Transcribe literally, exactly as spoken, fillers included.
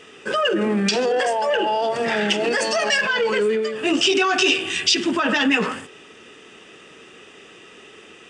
Destul! Destul! Destul, Mermani! Închide ochii și pupă-l pe al meu!